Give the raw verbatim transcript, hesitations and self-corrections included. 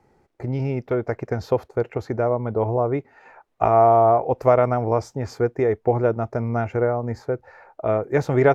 Knihy, to je taký ten software, čo si dávame do hlavy a otvára nám vlastne svety aj pohľad na ten náš reálny svet. Ja som vyrastal